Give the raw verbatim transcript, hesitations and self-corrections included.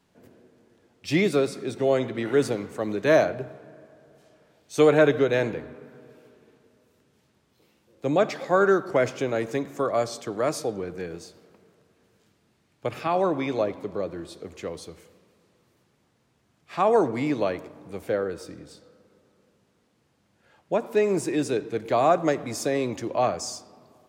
Jesus is going to be risen from the dead, so it had a good ending. The much harder question, I think, for us to wrestle with is, but how are we like the brothers of Joseph? How are we like the Pharisees? What things is it that God might be saying to us